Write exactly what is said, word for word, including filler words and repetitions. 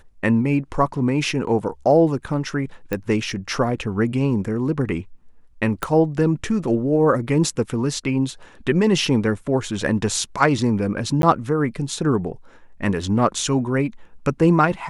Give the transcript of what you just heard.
and made proclamation over all the country that they should try to regain their liberty, and called them to the war against the Philistines, diminishing their forces and despising them as not very considerable, and as not so great but they might